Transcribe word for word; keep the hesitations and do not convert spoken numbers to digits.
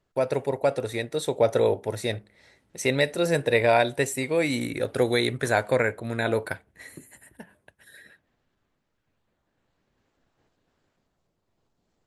cuatro por cuatrocientos o cuatro por cien. Cien metros se entregaba al testigo y otro güey empezaba a correr como una loca.